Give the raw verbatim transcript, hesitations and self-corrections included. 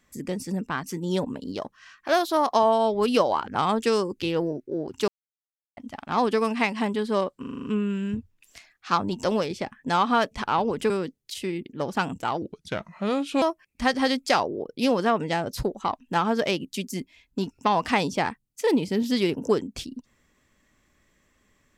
字跟生辰八字你有没有？他就说哦我有啊，然后就给了我我就这样，然后我就跟看一看就说嗯好你等我一下，然后他然后我就去楼上找我，这样他就说他他就叫我，因为我在我们家的绰号，然后他说哎、欸、橘子你帮我看一下这个女生是不是有点问题，